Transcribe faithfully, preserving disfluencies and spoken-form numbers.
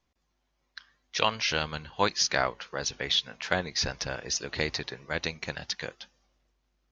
John Sherman Hoyt Scout Reservation and Training Center is located in Redding, Connecticut.